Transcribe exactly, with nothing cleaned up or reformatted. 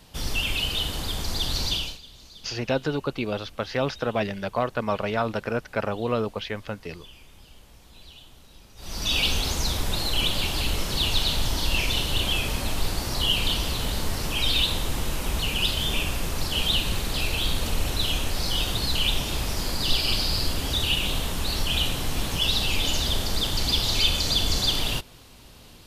Necessitats educatives especials treballen d'acord amb el Reial Decret que regula l'educació infantil.